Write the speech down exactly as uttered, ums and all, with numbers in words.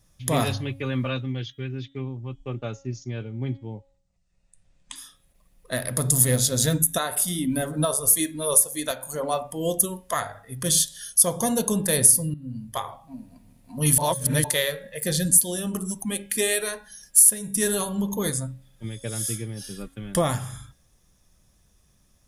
Fizeste-me aqui lembrar de umas coisas que eu vou-te contar, sim senhora, muito bom. É, é para tu veres, a gente está aqui na nossa, vida, na nossa vida a correr de um lado para o outro, pá, e depois só quando acontece um, pá, um, um evoque, né, que é, é que a gente se lembra de como é que era sem ter alguma coisa. Como é que era antigamente, exatamente. Pá.